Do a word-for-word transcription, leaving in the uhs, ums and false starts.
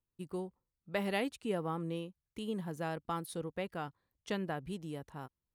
ای کو بہرائچ کی عوام نے تین ہزار پانچ سو روپے کا چندہ بھی دیا تھا ۔